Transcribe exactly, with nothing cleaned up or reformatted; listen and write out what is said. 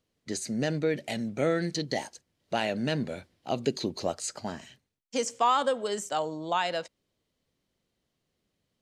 dismembered and burned to death by a member of the Ku Klux Klan. His father was the light of